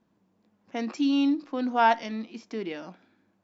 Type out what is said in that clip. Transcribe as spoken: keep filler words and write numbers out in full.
Pantene Phoon Huat and Istudio